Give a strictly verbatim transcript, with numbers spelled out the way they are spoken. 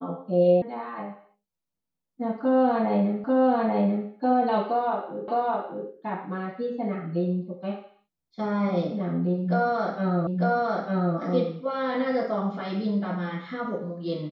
โอเคได้แล้วก็อะไรนะก็อะไรนะก็เราก็ก็กลับมาที่สนามบินถูกไหมใช่สนามบินก็อ่าก็อ่าอ่าคิดว่าน่าจะจองไฟล์บินประมาณห้าหกโมงเย็น